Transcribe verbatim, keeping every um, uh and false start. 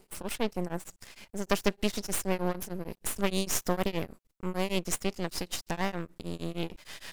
слушаете нас, за то, что пишете свои отзывы, свои истории. Мы действительно все читаем, и